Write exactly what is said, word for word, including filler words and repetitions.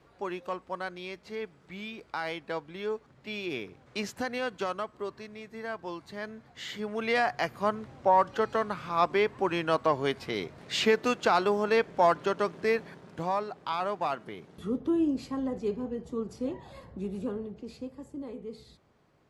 পরিকল্পনা নিয়েছে বিআইডব্লিউটিএ। স্থানীয় জনপ্রতিনিধিরা বলছেন, শিমুলিয়া এখন পর্যটন হাবে পরিণত হয়েছে। সেতু চালু হলে পর্যটকদের ঢল আরো বাড়বে। দ্রুতই ইনশাল্লাহ যেভাবে চলছে, যদি জননেত্রী শেখ হাসিনা এই দেশ